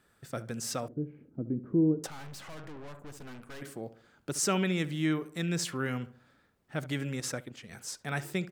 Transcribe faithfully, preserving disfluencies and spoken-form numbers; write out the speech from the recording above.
If I've been selfish, I've been cruel at times, hard to work with and ungrateful, but so many of you in this room have given me a second chance. And I think